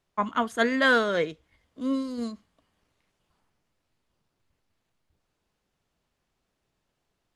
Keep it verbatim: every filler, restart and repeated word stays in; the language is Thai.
พร้อมเอาซะเลยอืม